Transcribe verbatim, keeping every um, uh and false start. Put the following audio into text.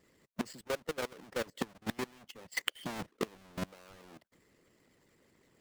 This is one thing I want you guys to really just keep in mind.